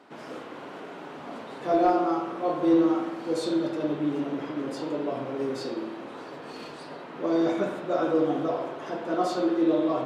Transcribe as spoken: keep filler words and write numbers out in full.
كلام ربنا وسنة نبينا محمد صلى الله عليه وسلم، ويحث بعضنا بعض حتى نصل إلى الله